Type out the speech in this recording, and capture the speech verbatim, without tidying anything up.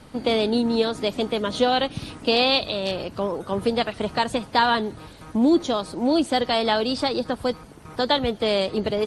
De niños, de gente mayor que eh, con, con fin de refrescarse estaban muchos muy cerca de la orilla y esto fue totalmente impredecible.